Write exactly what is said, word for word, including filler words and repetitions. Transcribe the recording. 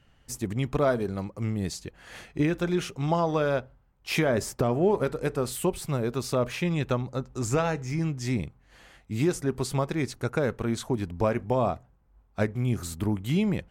в неправильном месте. И это лишь малая часть того, это, это собственно, это сообщение там за один день. Если посмотреть, какая происходит борьба одних с другими,